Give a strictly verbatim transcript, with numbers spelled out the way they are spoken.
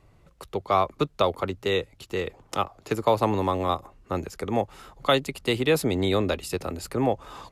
とかブッダを借りてきて、あ手塚治虫の漫画なんですけども借りてきて昼休みに読んだりしてたんですけども、